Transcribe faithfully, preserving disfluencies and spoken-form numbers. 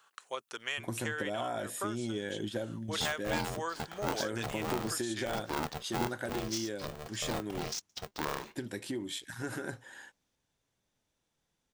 what the men carried on their persons would have been worth more than any você já chegou na academia puxando trinta quilos.